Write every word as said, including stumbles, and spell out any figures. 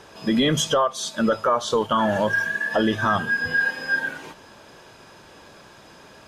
The game starts in the castle town of Alihan.